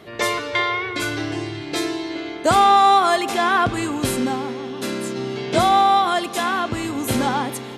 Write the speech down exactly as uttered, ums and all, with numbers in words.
Только бы узнать, только бы узнать,